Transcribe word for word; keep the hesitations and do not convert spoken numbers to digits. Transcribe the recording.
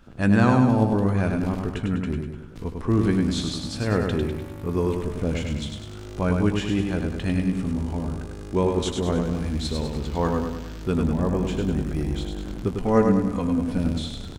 And now Marlborough had an opportunity of proving the sincerity of those professions by which he had obtained from a heart well described by himself as harder than a marble chimney piece, the pardon of an offense